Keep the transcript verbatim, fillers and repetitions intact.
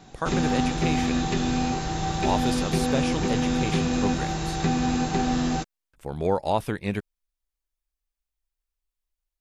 Department of Education, Office of Special Education Programs. For more author interviews,